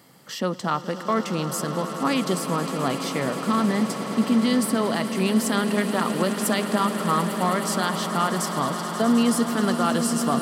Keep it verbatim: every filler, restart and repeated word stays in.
show topic, or dream symbol, or you just want to like, share, or comment, you can do so at dreamsounder dot wixsite dot com forward slash goddess vault. The music from the Goddess Vault